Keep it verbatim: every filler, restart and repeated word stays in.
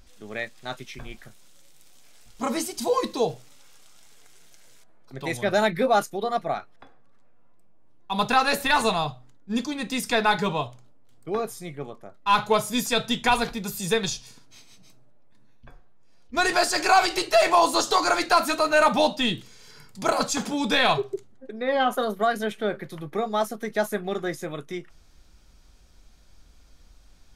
Добре, нати чиника. Прави си твоето! Ме те иска да една гъба, аз какво да направя? Ама трябва да е срязана. Никой не ти иска една гъба. Това да сни гъбата. Ако аз си, а ти казах ти да си вземеш. Нали беше Gravity Table? Защо гравитацията не работи? Братче по удея! Не, аз разбрах защо е. Като допра масата и тя се мърда и се върти.